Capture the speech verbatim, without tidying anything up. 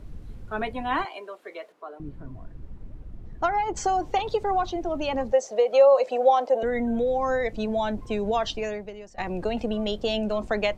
Comment nyo nga, and don't forget to follow me for more. Alright, so thank you for watching until the end of this video. If you want to learn more, if you want to watch the other videos I'm going to be making, don't forget